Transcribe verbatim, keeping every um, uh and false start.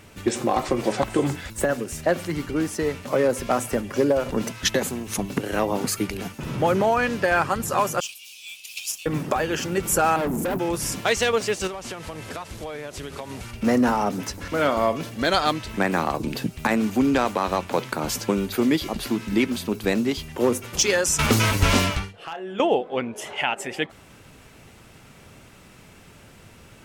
Hier ist Marc von Profaktum. Servus, herzliche Grüße, euer Sebastian Briller und Steffen vom Brauhaus Riegeln. Moin moin, der Hans aus im bayerischen Nizza. Servus. Hi, servus, hier ist der Sebastian von Kraftbräu. Herzlich willkommen. Männerabend. Männerabend. Männerabend. Männerabend. Ein wunderbarer Podcast und für mich absolut lebensnotwendig. Prost. Cheers. Hallo und herzlich willkommen.